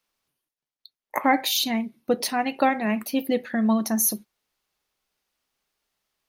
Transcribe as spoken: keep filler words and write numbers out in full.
Cruikshank Botanic Garden actively promotes and supports